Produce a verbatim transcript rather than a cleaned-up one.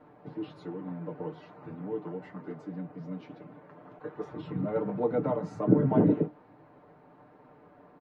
услышать сегодня на допросе, что для него это, в общем-то, инцидент незначительный. Как вы слышали, наверное, благодарность самой Марии.